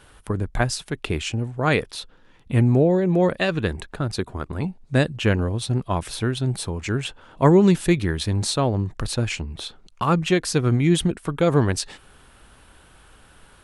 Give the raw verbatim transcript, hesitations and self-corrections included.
for the pacification of riots, and more and more evident, consequently, that generals and officers and soldiers are only figures in solemn processions, objects of amusement for governments,